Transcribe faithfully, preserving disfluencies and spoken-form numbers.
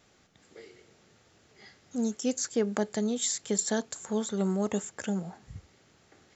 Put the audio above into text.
никитский ботанический сад возле моря в крыму